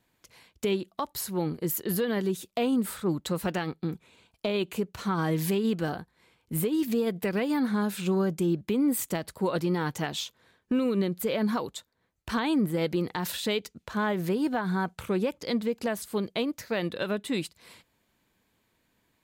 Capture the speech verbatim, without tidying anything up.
Dei Opswung is sonderlich ein Frau zu verdanken, Elke Pahl-Weber. Sie wär dreieinhalb Jahre de Binnenstadt-Koordinators. Nu nimmt sie ihren Haut. Pein selbin Afsched, Pahl-Weber hat Projektentwicklers von Eintrend übertücht.